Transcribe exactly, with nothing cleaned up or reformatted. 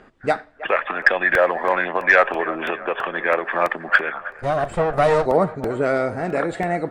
Ja. Echt een kandidaat om Groningen kandidaat te worden, dus dat, dat gun ik haar ook van harte, moet ik zeggen. Ja, absoluut. Wij ook hoor. Dus uh, hè, daar is geen enkel